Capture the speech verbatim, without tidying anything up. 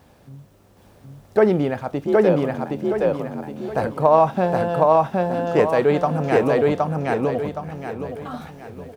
ก็ยินดีนะครับที่พี่ก็ยินดีนะครับที่พี่เจอคนนั้นแต่ก็แต่ก็เสียใจด้วยที่ต้องทำงานเสียใจด้วยที่ต้องทำงานร่วมที่ต้องทำงานร่วม